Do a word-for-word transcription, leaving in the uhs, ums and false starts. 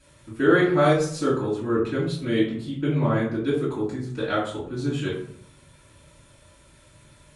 The very highest circles were attempts made to keep in mind the difficulties of the actual position.